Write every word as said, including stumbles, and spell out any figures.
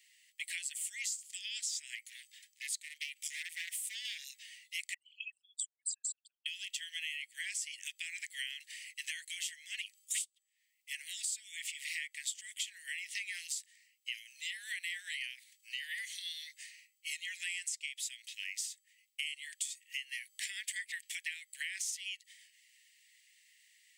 Because a freeze-thaw cycle is going to be part of our fall. It could heat those root systems of newly germinated grass seed up out of the ground, and there goes your money. And also, if you've had construction or anything else, you know, near an area, near your home, in your landscape someplace, and, you're t- and the contractor put out grass seed,